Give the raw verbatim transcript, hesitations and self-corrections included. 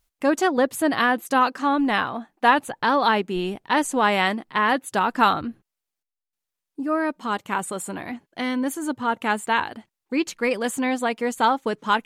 Go to libsyn ads dot com now. That's L I B S Y N ads dot com. You're a podcast listener, and this is a podcast ad. Reach great listeners like yourself with podcast